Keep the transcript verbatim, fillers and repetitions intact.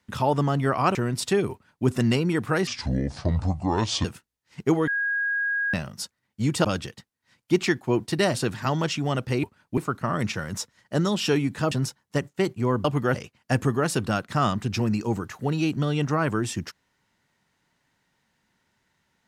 Call them on your auto insurance too with the Name Your Price tool from Progressive. It works. You tell budget. Get your quote today of how much you want to pay for car insurance, and they'll show you coverages that fit your Progressive at Progressive dot com to join the over twenty-eight million drivers who.